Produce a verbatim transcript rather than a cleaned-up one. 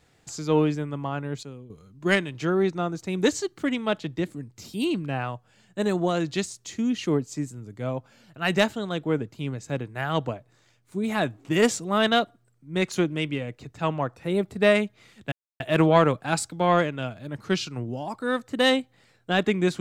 is always in the minors, so Brandon Drury's not on this team. This is pretty much a different team now than it was just two short seasons ago, and I definitely like where the team is headed now, but if we had this lineup mixed with maybe a Ketel Marte of today, an Eduardo Escobar, and a, and a Christian Walker of today, then I think this